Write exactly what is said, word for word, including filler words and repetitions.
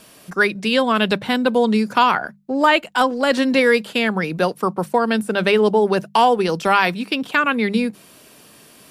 Great deal on a dependable new car. Like a legendary Camry built for performance and available with all-wheel drive, you can count on your new